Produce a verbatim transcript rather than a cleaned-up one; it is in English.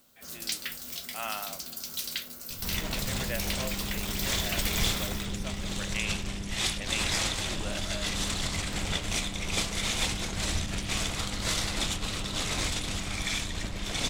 to um, remember that supposedly they have like, something for AIDS, and they used to do a, a